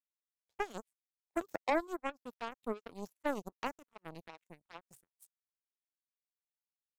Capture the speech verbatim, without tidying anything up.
Please, since only work with factories that use safe and ethical manufacturing practices.